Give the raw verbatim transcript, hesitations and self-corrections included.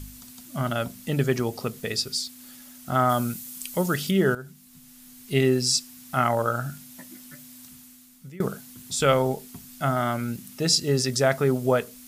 on an individual clip basis. Um, over here is our viewer. So um, this is exactly what